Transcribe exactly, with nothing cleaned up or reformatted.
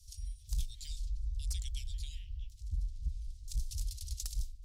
Double kill. I'll take a double kill.